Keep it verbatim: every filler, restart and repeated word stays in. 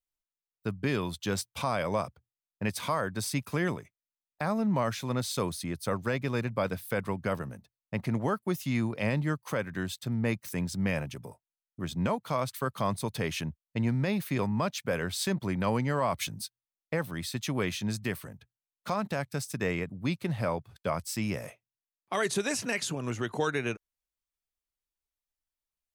The bills just pile up, and it's hard to see clearly. Allen Marshall and Associates are regulated by the federal government and can work with you and your creditors to make things manageable. There is no cost for a consultation, and you may feel much better simply knowing your options. Every situation is different. Contact us today at we can help dot c a. All right, so this next one was recorded at